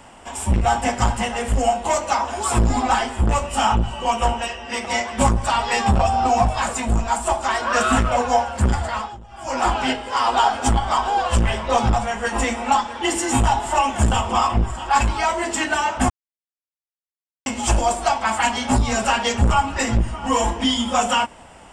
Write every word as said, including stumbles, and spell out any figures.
Soula take a telephone cutter, school life butter, but don't let me get doctor. Me don't know if I see when I suck in the second walk cracker. Full of it, all of chopper. I don't have everything locked. This is not from Zappa. And the original showstopper from the years of the crumbling broke beavers and